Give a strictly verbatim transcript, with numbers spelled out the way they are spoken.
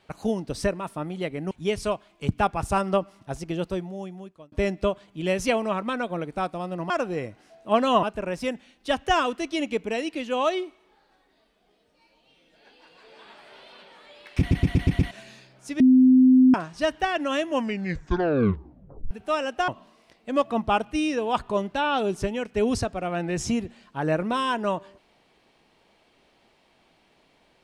juntos, ser más familia que nunca. Y eso está pasando, así que yo estoy muy, muy contento. Y le decía a unos hermanos con los que estaba tomando unos tarde, ¿o no? Mate recién, ya está, ¿usted quiere que predique yo hoy? Si me... Ya está, nos hemos ministrado de toda la tarde. Hemos compartido, vos has contado, el Señor te usa para bendecir al hermano.